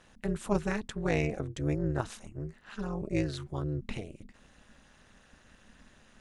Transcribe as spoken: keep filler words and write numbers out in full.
And for that way of doing nothing, how is one paid?